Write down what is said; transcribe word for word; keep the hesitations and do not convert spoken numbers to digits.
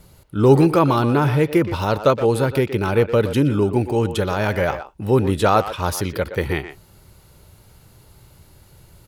لوگوں کا ماننا ہے کہ بھارتاپوژا کے کنارے پر جن لوگوں کو جلایا گیا وہ نجات حاصل کرتے ہیں۔